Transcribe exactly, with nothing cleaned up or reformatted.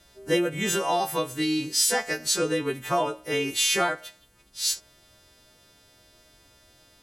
they would use it off of the second, so they would call it a sharp